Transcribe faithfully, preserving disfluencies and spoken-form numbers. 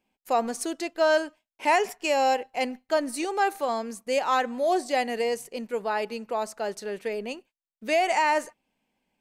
pharmaceutical, healthcare, and consumer firms, they are most generous in providing cross-cultural training, whereas